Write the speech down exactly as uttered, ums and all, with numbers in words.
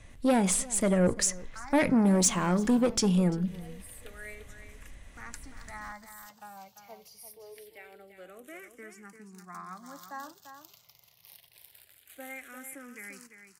Yes, said Oakes. Martin knows how. Leave it to him. Storage. Plastic bags uh, tend to slow me down a little bit. There's nothing wrong with them. But I also am very